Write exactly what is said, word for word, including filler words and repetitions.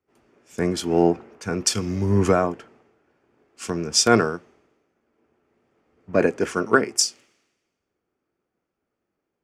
things will tend to move out from the center, but at different rates.